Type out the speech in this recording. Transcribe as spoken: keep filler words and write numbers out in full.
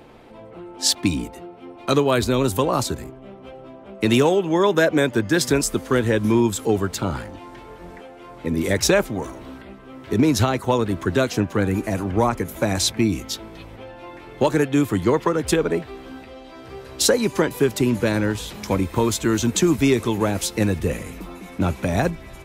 Speed, otherwise known as velocity. In the old world, that meant the distance the printhead moves over time. In the X F world, it means high-quality production printing at rocket-fast speeds. What can it do for your productivity? Say you print fifteen banners, twenty posters, and two vehicle wraps in a day. Not bad,